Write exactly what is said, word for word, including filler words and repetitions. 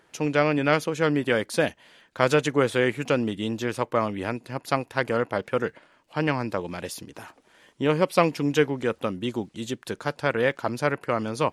총장은 이날 소셜미디어 X에 가자지구에서의 휴전 및 인질 석방을 위한 협상 타결 발표를 환영한다고 말했습니다. 이어 협상 중재국이었던 미국, 이집트, 카타르에 감사를 표하면서